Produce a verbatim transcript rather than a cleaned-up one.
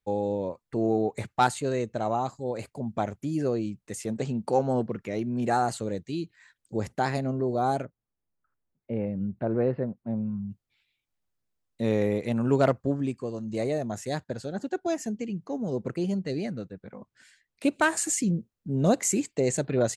o tu espacio de trabajo es compartido y te sientes incómodo porque hay miradas sobre ti, o estás en un lugar, eh, tal vez en, en, eh, en un lugar público donde haya demasiadas personas, tú te puedes sentir incómodo porque hay gente viéndote, pero ¿qué pasa si no existe esa privacidad?